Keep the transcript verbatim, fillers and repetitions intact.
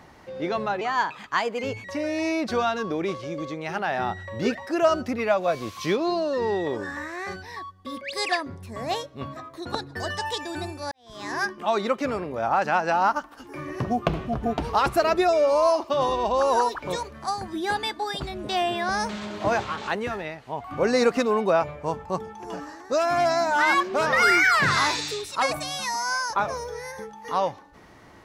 이건 말이야 아이들이 제일 좋아하는 놀이기구 중에 하나야. 미끄럼틀이라고 하지. 쭉. 아, 미끄럼틀? 응. 그건 어떻게 노는 거예요? 어, 이렇게 노는 거야. 자, 자. 오, 오, 오. 아싸라벼. 어, 좀 어, 위험해 보이는데요. 어, 아, 안 위험해. 어, 원래 이렇게 노는 거야. 어, 어. 아, 아, 아, 아, 조심하세요. 아, 아우.